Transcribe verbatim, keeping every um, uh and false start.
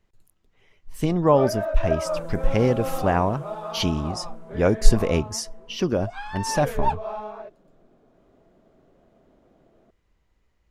Thin rolls of paste prepared of flour, cheese, yolks of eggs, sugar and saffron.